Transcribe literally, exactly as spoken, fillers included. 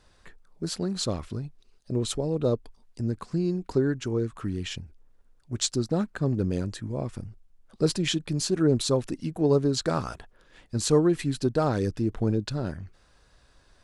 whistling softly, and was swallowed up in the clean, clear joy of creation, which does not come to man too often, lest he should consider himself the equal of his God, and so refuse to die at the appointed time.